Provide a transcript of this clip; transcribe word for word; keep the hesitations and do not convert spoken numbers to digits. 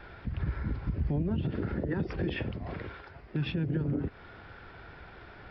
Onlar yaz kış yaşayabiliyorlar.